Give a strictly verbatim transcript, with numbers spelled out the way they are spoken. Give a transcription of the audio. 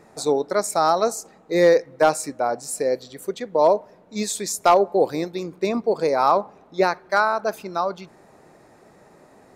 As outras salas é, da cidade sede de futebol, isso está ocorrendo em tempo real e a cada final de